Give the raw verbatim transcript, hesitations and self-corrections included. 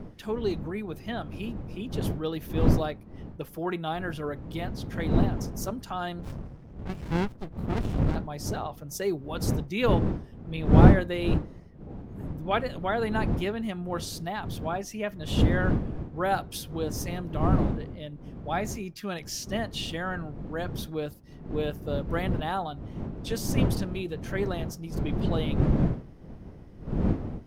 totally agree with him. He he just really feels like the 49ers are against Trey Lance. And sometimes I have to question that myself and say, what's the deal? I mean, why are they why did, why are they not giving him more snaps? Why is he having to share reps with Sam Darnold? And why is he, to an extent, sharing reps with with uh, Brandon Allen? It just seems to me that Trey Lance needs to be playing